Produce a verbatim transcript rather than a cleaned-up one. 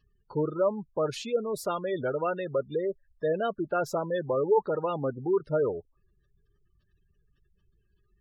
ખુર્રમ પર્શિયનો સામે લડવાને બદલે તેના પિતા સામે બળવો કરવા મજબૂર થયો.